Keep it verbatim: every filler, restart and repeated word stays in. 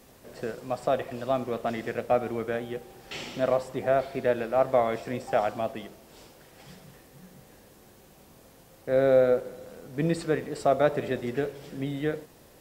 مصالح النظام الوطني للرقابة الوبائية من رصدها خلال الأربع وعشرين ساعة الماضية. بالنسبة للإصابات الجديدة مئة